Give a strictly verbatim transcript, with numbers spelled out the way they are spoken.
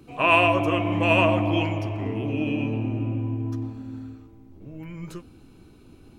Aden, Mark und Blut. Und